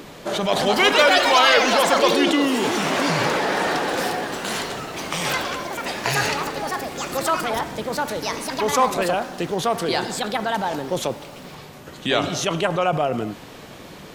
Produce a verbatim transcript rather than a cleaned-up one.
Ça va trop vite, là, toi, eh, bouge pas, pas du tout. Concentré, hein, t'es concentré. Concentré, hein, t'es concentré. Il se regarde dans la balle, man. Concentre. Il se regarde dans la balle, man.